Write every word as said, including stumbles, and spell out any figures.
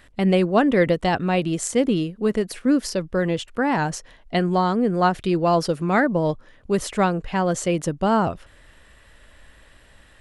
and they wondered at that mighty city, with its roofs of burnished brass, and long and lofty walls of marble, with strong palisades above.